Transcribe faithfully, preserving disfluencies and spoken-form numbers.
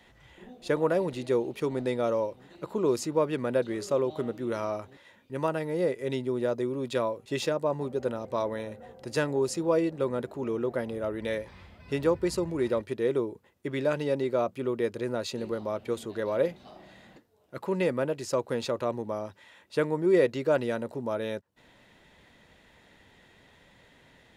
ရန်ကုန်တိုင်းဝန်ကြီးချုပ်ဦးဖြိုးမင်းသိန်းကတော့အခုလိုစီးပွားဖြစ်မန်တပ်တွေဆောက်လုပ်ခွင့်မပြုတာမြန်မာနိုင်ငံရဲ့အန်နီညိုရာသီဥတုကြောင့်ရေရှားပါမှုပြဿနာအပါအဝင်တကြံကိုစီးပွားရေးလုပ်ငန်းတစ်ခုလိုလုပ်ကိုင်နေတာတွေနဲ့ရင်ကျော်ပိတ်ဆို့မှုတွေကြောင့်ဖြစ်တယ်လို့ဧပြီလနှစ်ရက်နေ့ကပြုလုပ်တဲ့သတင်းစာရှင်းလင်းပွဲမှာပြောဆိုခဲ့ပါတယ်။အခုနှစ်မန်တပ်တိဆောက်ခွင့်လျှောက်ထားမှုမှာရန်ကုန်မြို့ရဲ့အဓိကနေရာနှစ်ခုမှာ